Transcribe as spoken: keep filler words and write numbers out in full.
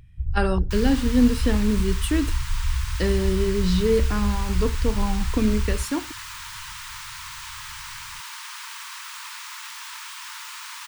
Alors là, je viens de faire mes études. Euh, j'ai un doctorat en communication.